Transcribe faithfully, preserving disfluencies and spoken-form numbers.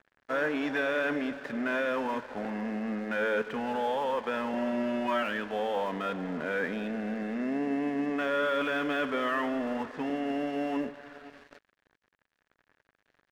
أَإِذَا مِتْنَا وَكُنَّا تُرَابًا وَعِظَامًا أَإِنَّا لَمَبْعُوثُونَ